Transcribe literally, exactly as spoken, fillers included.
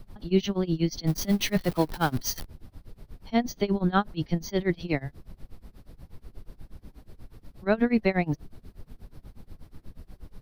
usually used in centrifugal pumps. Hence they will not be considered here. Rotary bearings.